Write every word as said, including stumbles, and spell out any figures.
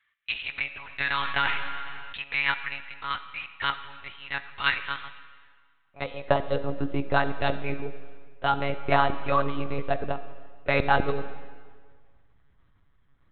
ਇਹ ਮੈਨੂੰ ਡਰਾਉਂਦਾ ਹੈ ਕਿ ਮੈਂ ਆਪਣੇ ਦਿਮਾਗ ਤੇ ਕਾਬੂ ਨਹੀਂ ਰੱਖ ਪਾਇਆ। ਨਹੀਂ ਤਾਂ ਜਦੋਂ ਤੁਸੀਂ ਗੱਲ ਕਰਦੇ ਹੋ ਤਾਂ ਮੈਂ ਧਿਆਨ ਕਿਉਂ ਨਹੀਂ ਦੇ ਸਕਦਾ? ਪਹਿਲਾ ਦੋਸਤ